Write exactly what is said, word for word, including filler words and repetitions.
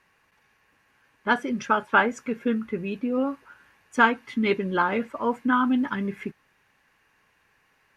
Das in Schwarz-Weiß gefilmte Video zeigt neben Live-Aufnahmen eine Fiktion.